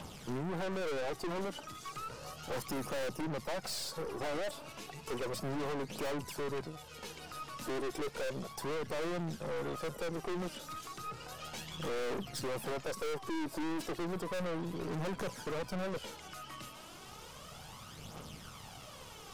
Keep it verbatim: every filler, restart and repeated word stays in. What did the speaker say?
nýhómur eða átjánhómur eftir hvaða tíma dags það er. Til dæmis nýhómur gjald fyrir, fyrir klukkan tvö daginn eru fimmtán hundruð krónur og síðan þrepast það upp í þrjú þúsund fimm hundruð krónur um helgar fyrir átján hólur.